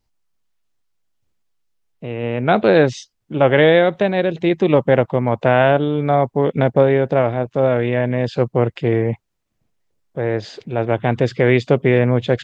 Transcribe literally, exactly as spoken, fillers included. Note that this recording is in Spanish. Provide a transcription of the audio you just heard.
Eh, no, pues logré obtener el título, pero como tal no, pu- no he podido trabajar todavía en eso porque pues las vacantes que he visto piden mucha